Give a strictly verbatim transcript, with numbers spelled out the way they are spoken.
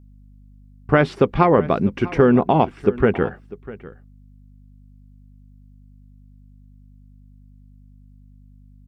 Press the power button to turn off the printer.